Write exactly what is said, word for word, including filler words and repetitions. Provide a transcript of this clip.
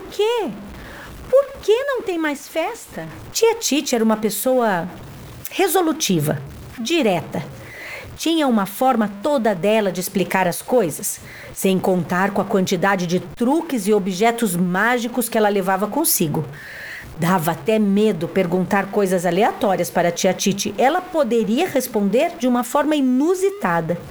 quê? Por que não tem mais festa? Tia Tite era uma pessoa resolutiva, direta. Tinha uma forma toda dela de explicar as coisas, sem contar com a quantidade de truques e objetos mágicos que ela levava consigo. Dava até medo perguntar coisas aleatórias para a tia Tite. Ela poderia responder de uma forma inusitada.